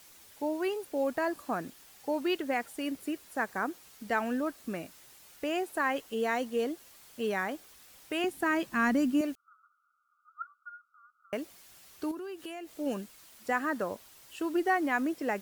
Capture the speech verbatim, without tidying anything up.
ᱠᱳᱼᱩᱭᱤᱱ ᱯᱳᱨᱴᱟᱞ ᱠᱷᱚᱱ covid vaccine ᱥᱤᱫ ᱥᱟᱠᱟᱢ ᱰᱟᱣᱩᱱᱞᱳᱰ ᱢᱮ ᱯᱮ ᱥᱟᱭ ᱮᱭᱟᱭ ᱜᱮᱞ ᱮᱭᱟᱭ, ᱯᱮ ᱥᱟᱭ ᱟᱨᱮ ᱜᱮᱞ ᱛᱩᱨᱩᱭ ᱜᱮᱞ ᱯᱩᱱ ᱡᱟᱦᱟᱸ ᱫᱚ ᱥᱩᱵᱤᱫᱟ ᱧᱟᱢᱤᱡ ᱞᱟᱹᱜᱤᱫ